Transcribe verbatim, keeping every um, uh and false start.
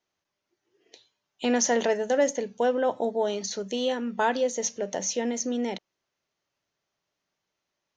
En los alrededores del pueblo hubo en su día varias explotaciones mineras.